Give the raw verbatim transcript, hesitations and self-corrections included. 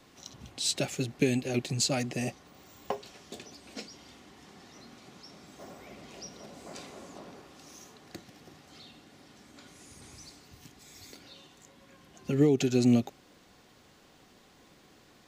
stuff was burnt out inside there. The rotor doesn't look